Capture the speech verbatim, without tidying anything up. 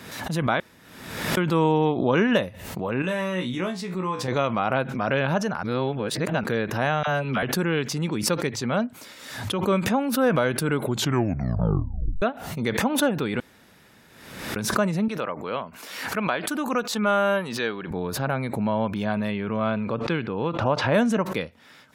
사실 말들도 원래 원래 이런 식으로 제가 말 말을 하진 않고 뭐 그 다양한 말투를 지니고 있었겠지만 조금 평소의 말투를 고치려고 이게 평소에도 이런 그런 습관이 생기더라고요. 그럼 말투도 그렇지만 이제 우리 뭐 사랑해, 고마워, 미안해 이러한 것들도 더 자연스럽게